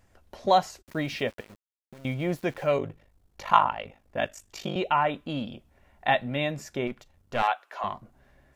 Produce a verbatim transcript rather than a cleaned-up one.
plus free shipping when you use the code TIE, that's T I E, at manscaped dot com.